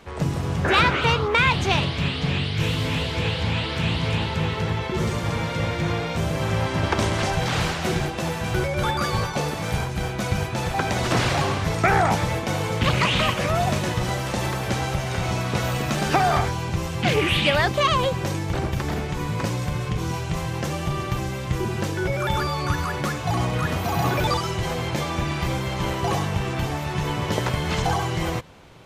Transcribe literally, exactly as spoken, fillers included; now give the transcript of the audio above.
Death and magic! Still okay.